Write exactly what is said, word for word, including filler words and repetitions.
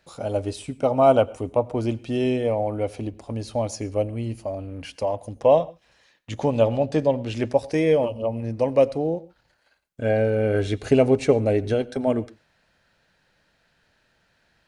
Elle avait super mal, elle pouvait pas poser le pied, on lui a fait les premiers soins, elle s'est évanouie, enfin, je te raconte pas. Du coup, on est remonté dans le... Je l'ai porté, on l'a emmené dans le bateau. Euh, j'ai pris la voiture, on allait directement à l'hôpital.